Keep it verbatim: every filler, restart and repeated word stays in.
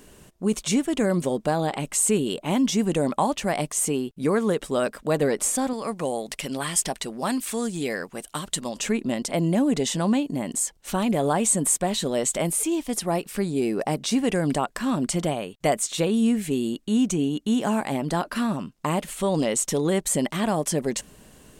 With Juvederm Volbella X C and Juvederm Ultra X C, your lip look, whether it's subtle or bold, can last up to one full year with optimal treatment and no additional maintenance. Find a licensed specialist and see if it's right for you at Juvederm dot com today. That's J U V E D E R M dot com. Add fullness to lips in adults over